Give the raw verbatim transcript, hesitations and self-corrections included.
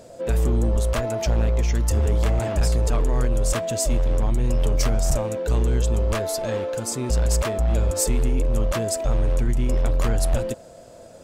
That food was bland, I'm trying to get straight to the yams. I can talk raw, no sip, just eat the ramen, don't trust. Solid colors, no whips, ayy, cutscenes I skip, yo. C D, no disc, I'm in three D, I'm crisp.